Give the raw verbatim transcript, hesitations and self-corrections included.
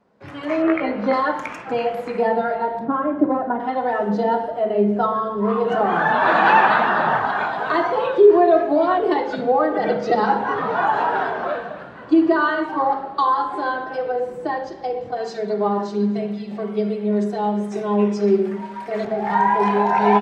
Kenny and Jeff dance together, and I'm trying to wrap my head around Jeff and a thong leotard. I think you would have won had you worn that, Jeff. You guys were awesome. It was such a pleasure to watch you. Thank you for giving yourselves tonight to benefit us.